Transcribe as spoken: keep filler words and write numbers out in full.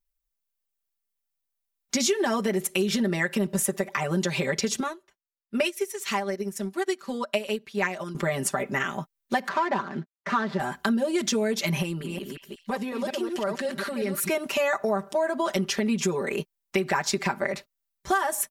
Did you know that it's Asian American and Pacific Islander Heritage Month? Macy's is highlighting some really cool A A P I-owned brands right now, like Cardon, Kaja, Amelia George, and Hey Me. Whether you're looking for good Korean skincare or affordable and trendy jewelry, they've got you covered. Plus,